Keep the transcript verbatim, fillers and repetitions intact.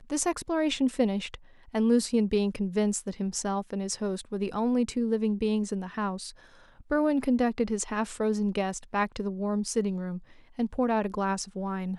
This exploration finished, and Lucien being convinced that himself and his host were the only two living beings in the house, Berwin conducted his half-frozen guest back to the warm sitting room and poured out a glass of wine.